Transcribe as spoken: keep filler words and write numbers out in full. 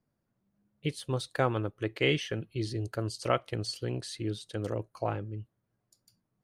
Its most common application is in constructing slings used in rock climbing.